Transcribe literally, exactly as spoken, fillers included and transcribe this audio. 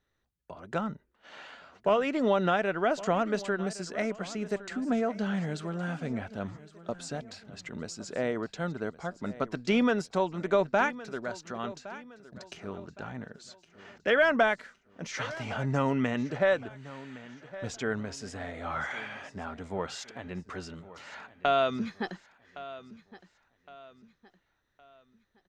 bought a gun. While eating one night at a restaurant, Mister and Missus A perceived that two male diners were laughing at them. Upset, Mister and Missus A returned to their apartment, but the demons told them to go back to the restaurant and kill the diners. They ran back and shot the unknown men dead. Mister and Missus A are now divorced and in prison. Um... um, um